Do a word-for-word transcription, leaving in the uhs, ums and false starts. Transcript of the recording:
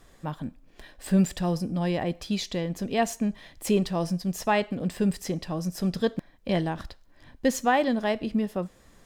machen. fünftausend neue I T-Stellen zum ersten, zehntausend zum zweiten und fünfzehntausend zum dritten. Er lacht. Bisweilen reibe ich mir ver...